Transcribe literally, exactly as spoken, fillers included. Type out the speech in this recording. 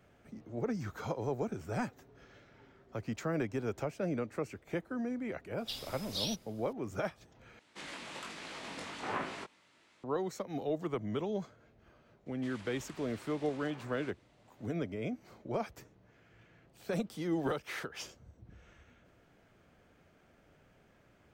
What are you call? What is that? Like you trying to get a touchdown? You don't trust your kicker, maybe? I guess. I don't know. What was that? Throw something over the middle when you're basically in field goal range ready to win the game? What? Thank you, Rutgers.